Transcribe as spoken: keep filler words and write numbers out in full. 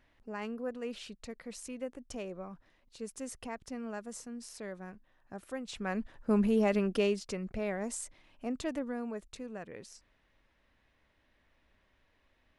Languidly she took her seat at the table, just as Captain Levison's servant, a Frenchman whom he had engaged in Paris, entered the room with two letters.